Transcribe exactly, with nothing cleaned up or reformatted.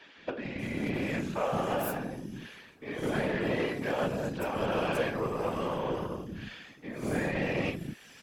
If I, if I ain't gonna die,